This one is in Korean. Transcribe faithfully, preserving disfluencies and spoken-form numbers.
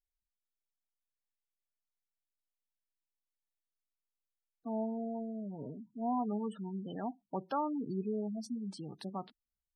어. 와 너무 좋은데요. 어떤 일을 하시는지 여쭤봐도